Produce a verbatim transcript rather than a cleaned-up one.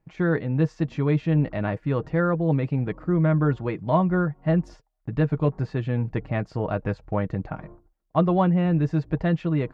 in this situation, and I feel terrible making the crew members wait longer, hence the difficult decision to cancel at this point in time. On the one hand, this is potentially a